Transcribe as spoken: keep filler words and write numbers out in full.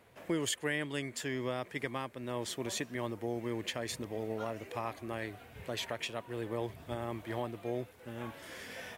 We were scrambling to uh, pick them up, and they were sort of sitting behind the ball. We were chasing the ball all over the park, and they, they structured up really well um, behind the ball. Um,